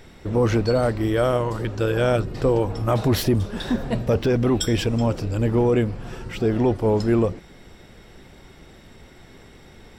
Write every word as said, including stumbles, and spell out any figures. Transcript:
Bože dragi, ja, da ja to napustim, pa to je bruka i sramota, da ne govorim što je glupavo bilo.